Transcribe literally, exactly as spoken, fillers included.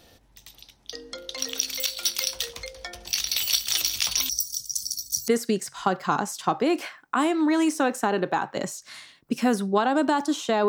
This week's podcast topic, I am really so excited about this because what I'm about to share